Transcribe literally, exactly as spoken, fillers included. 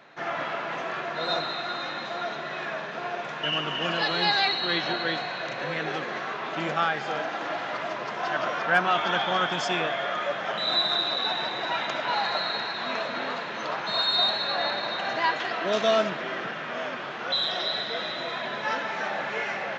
Then when the winner wins, raise your raise the hand to the be high so it, Grandma up in the corner can see it. Well done.